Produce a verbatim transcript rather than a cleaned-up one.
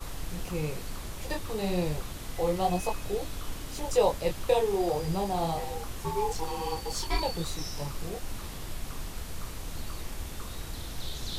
이렇게 휴대폰을 얼마나 썼고 심지어 앱별로 얼마나 시간을 볼 수 있다고.